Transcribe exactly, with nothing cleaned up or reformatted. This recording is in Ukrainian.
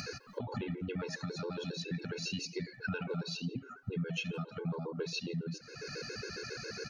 Окрім німецької залежності від російських енергоносіїв, Німеччина отримала в Росії